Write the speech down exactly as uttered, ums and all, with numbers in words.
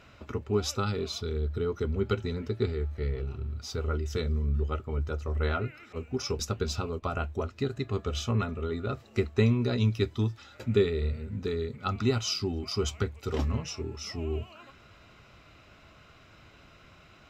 propuesta es, eh, creo que muy pertinente que, que se realice en un lugar como el Teatro Real. El curso está pensado para cualquier tipo de persona, en realidad, que tenga inquietud de, de ampliar su, su espectro, ¿no? su, su